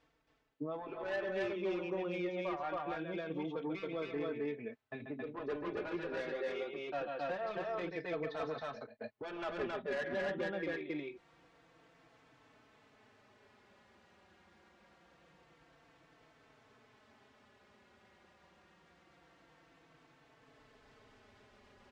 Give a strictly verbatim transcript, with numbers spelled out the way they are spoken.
मैं बोलूँगा यार अभी एक दो एक दो महीने में इस प्लान प्लान शुरू करके एक बार देख ले कि तेरे को जल्दी जल्दी चल जाएगा कि अच्छा है और इससे कितना कुछ आ सकता है वरना फिर बैठ जाना जाना बैठ के लिए